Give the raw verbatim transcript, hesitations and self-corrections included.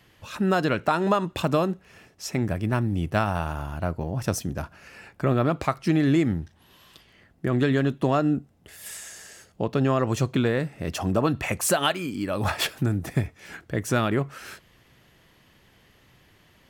한나절을 땅만 파던 생각이 납니다. 라고 하셨습니다. 그런가 하면 박준일님, 명절 연휴 동안 어떤 영화를 보셨길래 정답은 백상아리라고 하셨는데 백상아리요?